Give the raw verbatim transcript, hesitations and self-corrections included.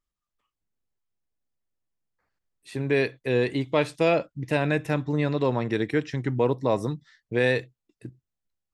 Şimdi e, ilk başta bir tane Temple'ın yanına doğman gerekiyor. Çünkü barut lazım ve